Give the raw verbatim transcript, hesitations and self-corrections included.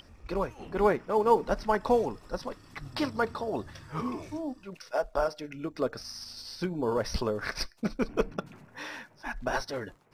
Get away, get away. No, no, that's my coal. That's my... Killed my coal. You fat bastard. You look like a sumo wrestler. Fat bastard.